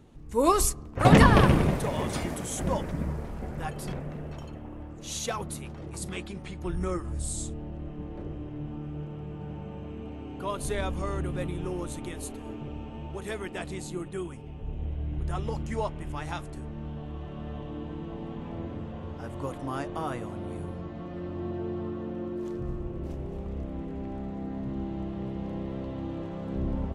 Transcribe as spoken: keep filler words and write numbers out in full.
Fus Roda! To ask you to stop. That shouting is making people nervous. Can't say I've heard of any laws against whatever that is you're doing. But I'll lock you up if I have to. I've got my eye on you.